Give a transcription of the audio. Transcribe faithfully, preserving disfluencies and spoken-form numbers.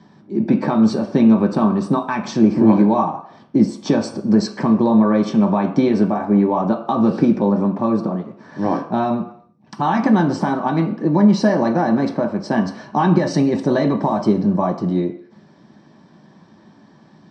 it becomes a thing of its own. It's not actually who right. you are. It's just this conglomeration of ideas about who you are that other people have imposed on you. Right. Um, I can understand. I mean, when you say it like that, it makes perfect sense. I'm guessing if the Labour Party had invited you,